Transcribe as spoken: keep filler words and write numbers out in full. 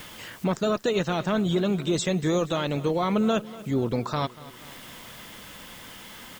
Maslahatda esatan ýylyň geçen dört aýynyň dowamynda ýurdun ka